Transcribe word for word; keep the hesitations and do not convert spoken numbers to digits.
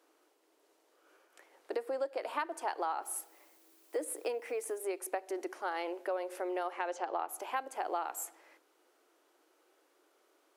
But if we look at habitat loss, this increases the expected decline going from no habitat loss to habitat loss.